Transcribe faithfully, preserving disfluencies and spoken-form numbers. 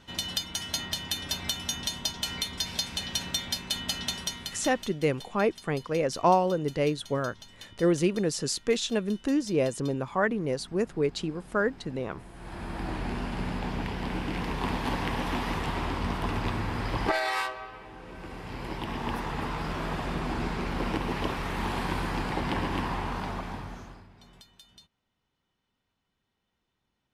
Accepted them, quite frankly, as all in the day's work. There was even a suspicion of enthusiasm in the heartiness with which he referred to them.